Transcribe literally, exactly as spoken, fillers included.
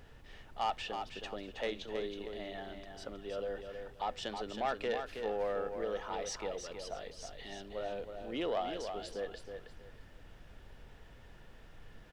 options between Pagely and some of the other options in the market for really high-scale websites. And what I realized was that